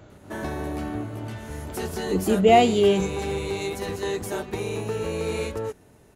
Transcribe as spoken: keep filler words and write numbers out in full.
У тебя есть.